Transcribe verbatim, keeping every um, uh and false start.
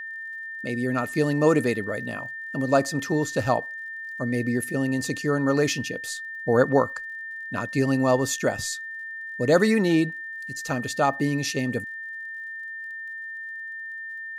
Maybe you're not feeling motivated right now and would like some tools to help. Or maybe you're feeling insecure in relationships or at work, not dealing well with stress. Whatever you need, it's time to stop being ashamed of